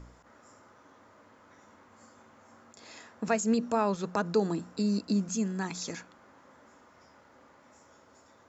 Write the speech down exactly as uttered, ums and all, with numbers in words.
возьми паузу подумай и иди нахер